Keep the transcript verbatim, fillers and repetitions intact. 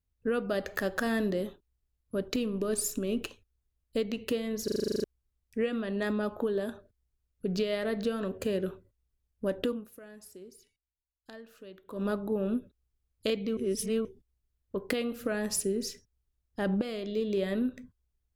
Robert Kakande, Otim Bosmik, Eddy Kenzo, Rema Namakula, Ojera John Okello, Watum Francis, Alfred Komagum, Eddie Ziu, Okeng Francis, Abe Lilian,